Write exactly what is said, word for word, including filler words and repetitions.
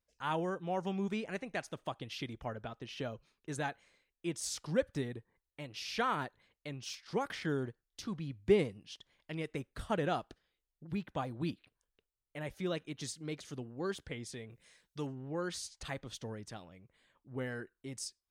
our Marvel movie. And I think that's the fucking shitty part about this show, is that it's scripted and shot and structured to be binged, and yet they cut it up week by week. And I feel like it just makes for the worst pacing, the worst type of storytelling, where it's